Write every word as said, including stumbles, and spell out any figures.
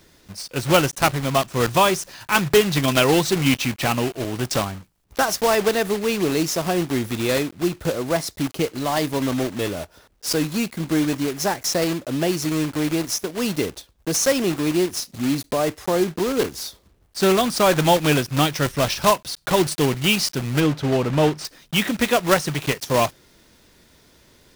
as well as tapping them up for advice and binging on their awesome YouTube channel all the time. That's why whenever we release a homebrew video, we put a recipe kit live on the Malt Miller, so you can brew with the exact same amazing ingredients that we did. The same ingredients used by pro brewers. So alongside the Malt Miller's nitro flushed hops, cold stored yeast and milled to order malts, you can pick up recipe kits for our